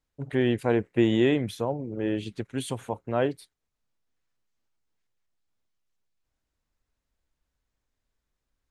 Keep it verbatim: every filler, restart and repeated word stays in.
qu'il fallait payer, il me semble, mais j'étais plus sur Fortnite.